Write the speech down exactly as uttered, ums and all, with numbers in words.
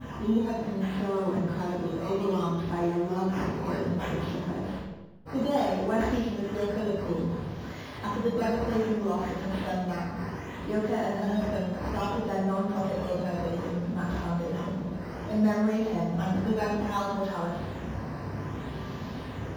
You have been so incredibly overwhelmed by your love, support, and sisterhood. Today, we're speaking with Yoka Lacour. After the devastating loss of her son Max, Yoka and her husband started their non-profit organization, Max Foundation, in memory of him and to prevent childhood harassment.